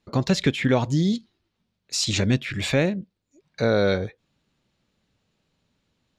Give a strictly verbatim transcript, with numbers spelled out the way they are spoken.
Quand est-ce que tu leur dis, si jamais tu le fais, euh,